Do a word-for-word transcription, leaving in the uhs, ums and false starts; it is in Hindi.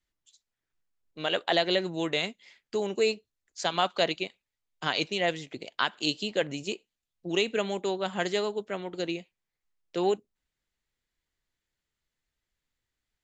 मतलब अलग अलग बोर्ड हैं, तो उनको एक समाप्त करके, हाँ इतनी डाइवर्सिटी है, आप एक ही कर दीजिए, पूरा ही प्रमोट होगा, हर जगह को प्रमोट करिए। तो वो